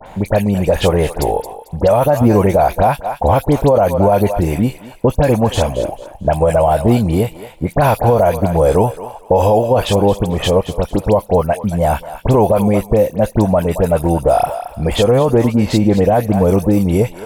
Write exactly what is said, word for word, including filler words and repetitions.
Bitamiini gacoretwo nja wa gathiũrũrĩ gaka kũhakĩtwo rangi wa gĩtĩri ũtarĩ mũcamu na mwena wa thĩinĩ gĩkahakwo rangi mwerũ, oho gũgacorwo tũmĩcoro tũtatũ twa kona inya tũrũgamĩte na tumanĩte na thutha. Mĩcoro yothe ĩrigicĩirie nĩ rangi mwerũ thĩinĩ